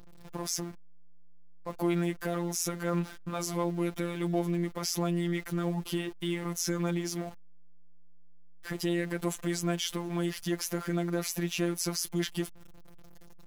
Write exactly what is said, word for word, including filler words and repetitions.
Росом. Покойный Карл Саган назвал бы это любовными посланиями к науке и рационализму. Хотя я готов признать, что в моих текстах иногда встречаются вспышки